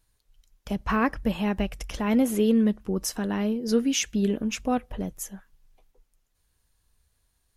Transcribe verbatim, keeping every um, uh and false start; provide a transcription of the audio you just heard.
Der Park beherbergt kleine Seen mit Bootsverleih sowie Spiel- und Sportplätze.